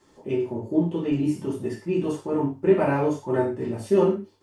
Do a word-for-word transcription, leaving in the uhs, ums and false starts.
El conjunto de ilícitos descritos fueron preparados con antelación